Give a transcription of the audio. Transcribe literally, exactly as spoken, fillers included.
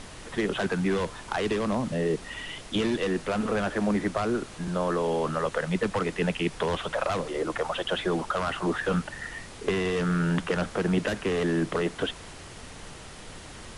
sí, o sea, el tendido aéreo, ¿no? Eh, y el, el plan de ordenación municipal no lo, no lo permite porque tiene que ir todo soterrado, y lo que hemos hecho ha sido buscar una solución eh, que nos permita que el proyecto